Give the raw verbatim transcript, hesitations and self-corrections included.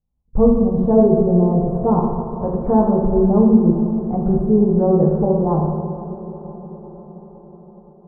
Postman shouted to the man to stop, but the traveler paid no heed and pursued his road at full gallop.